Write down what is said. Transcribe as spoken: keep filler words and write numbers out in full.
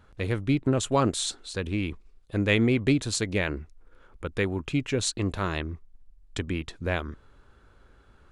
"They have beaten us once," said he, "and they may beat us again, but they will teach us in time to beat them."